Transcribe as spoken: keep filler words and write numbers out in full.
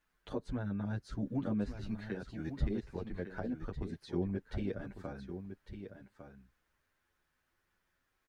Trotz meiner nahezu unermesslichen Kreativität wollte mir keine Präposition mit T einfallen.